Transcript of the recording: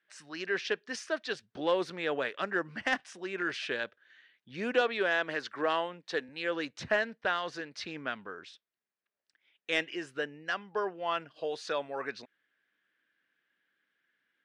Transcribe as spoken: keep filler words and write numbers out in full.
leadership, this stuff just blows me away. Under Matt's leadership, U W M has grown to nearly ten thousand team members and is the number one wholesale mortgage.